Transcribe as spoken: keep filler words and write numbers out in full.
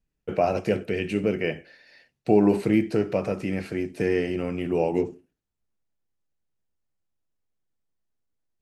preparati al peggio perché pollo fritto e patatine fritte in ogni luogo.